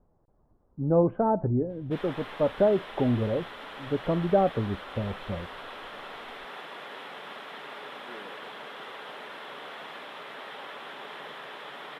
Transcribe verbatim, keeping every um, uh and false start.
No saterdei wurdt op it partijkongres de kandidatenlist fêststeld.